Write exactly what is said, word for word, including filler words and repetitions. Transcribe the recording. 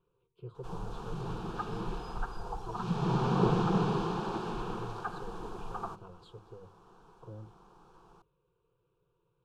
که خب توسط اون